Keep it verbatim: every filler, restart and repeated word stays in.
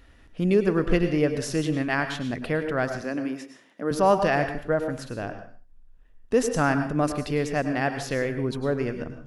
He knew the rapidity of decision and action that characterized his enemies, and resolved to act with reference to that. This time, the musketeers had an adversary who was worthy of them.